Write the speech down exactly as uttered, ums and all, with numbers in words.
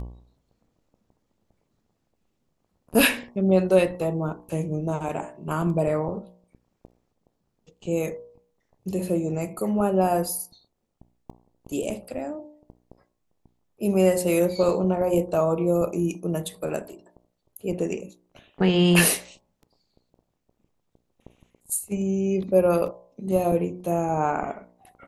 Cambiando de tema, tengo una gran hambre vos, que desayuné como a las diez creo, y mi desayuno fue una galleta Oreo y una chocolatina. Siete días. Pues, Sí, pero ya ahorita